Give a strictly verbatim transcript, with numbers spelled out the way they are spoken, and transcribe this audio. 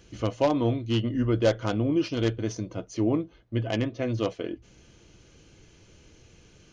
die Verformung gegenüber der kanonischen Repräsentation mit einem Tensorfeld.